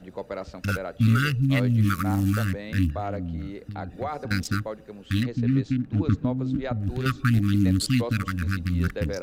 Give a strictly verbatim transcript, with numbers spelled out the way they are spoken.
de cooperação federativa, nós dignamos também para que a Guarda Municipal de Camusim recebesse duas novas viaturas e que dentro dos próximos quinze dias deverá